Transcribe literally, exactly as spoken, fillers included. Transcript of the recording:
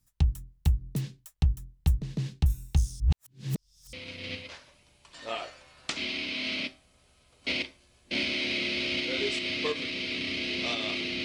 Alright. That is perfect. Uh,